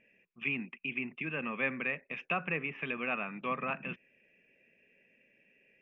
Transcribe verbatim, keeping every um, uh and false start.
vint i vint-i-u de novembre està previst celebrar a Andorra el